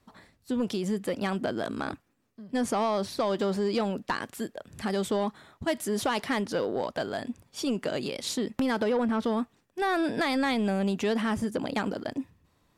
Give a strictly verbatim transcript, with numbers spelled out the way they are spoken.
Suzuki 是怎样的人吗？嗯、那时候受就是用打字的，他就说会直率看着我的人，性格也是。Minato 又问他说，那奈奈呢？你觉得他是怎么样的人？